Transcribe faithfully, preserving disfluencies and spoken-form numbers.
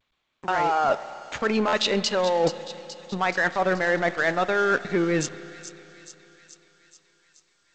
right. uh, pretty much until my grandfather married my grandmother, who is